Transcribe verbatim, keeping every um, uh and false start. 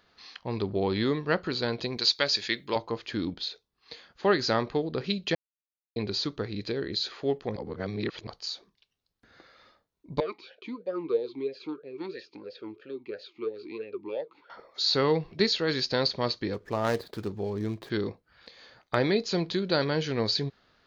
on the volume representing the specific block of tubes. For example, the heat generated in the superheater is four point zero milliwatts. But tube bundles mean certain resistance when flow gas flows in the block, so this resistance must be applied to the volume too. I made some two-dimensional simulations